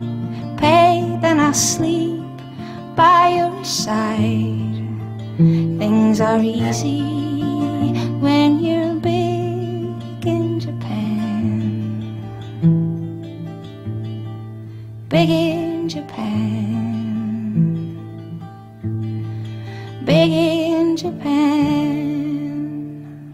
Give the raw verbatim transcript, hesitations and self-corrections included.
pay, then I'll sleep by your side. Things are easy when you're big in Japan. Big in Japan. Big in Japan.